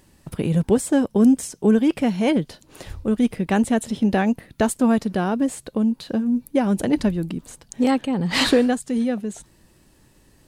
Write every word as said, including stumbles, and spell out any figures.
Gabriele Busse und Ulrike Held. Ulrike, ganz herzlichen Dank, dass du heute da bist und ähm, ja, uns ein Interview gibst. Ja, gerne. Schön, dass du hier bist.